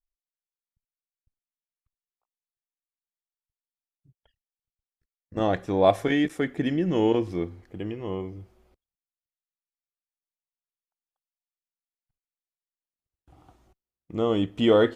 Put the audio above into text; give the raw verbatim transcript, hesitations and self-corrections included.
Não, aquilo lá foi, foi criminoso. Criminoso. Não, e pior